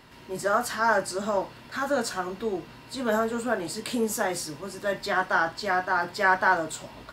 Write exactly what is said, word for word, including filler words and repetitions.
你只要插了之后，它这个长度基本上就算你是 king size 或是再加大、加大、加大的床，